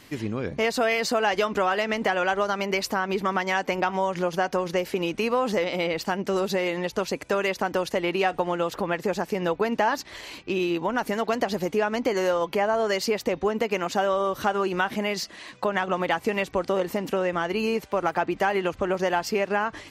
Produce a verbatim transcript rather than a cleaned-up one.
diecinueve. Eso es, hola John, probablemente a lo largo también de esta misma mañana tengamos los datos definitivos, eh, están todos en estos sectores, tanto hostelería como los comercios haciendo cuentas y bueno, haciendo cuentas efectivamente de lo que ha dado de sí este puente que nos ha dejado imágenes con aglomeraciones por todo el centro de Madrid, por la capital y los pueblos de la sierra